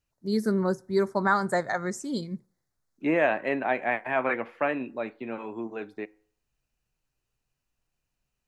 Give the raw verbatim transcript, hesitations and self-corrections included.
These are the most beautiful mountains I've ever seen. Yeah, and I, I have like a friend like, you know, who lives there.